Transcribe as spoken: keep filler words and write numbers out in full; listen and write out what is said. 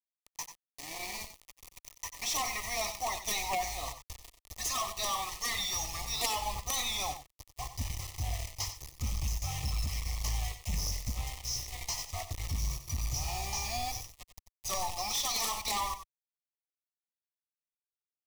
It's on the real important thing right now. It's how we got on the radio, man. We live on the radio. Mm-hmm. So I'm gonna show you how we got on